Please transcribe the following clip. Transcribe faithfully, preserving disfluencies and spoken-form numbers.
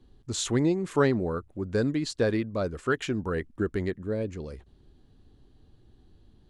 The swinging framework would then be steadied by the friction brake, gripping it gradually.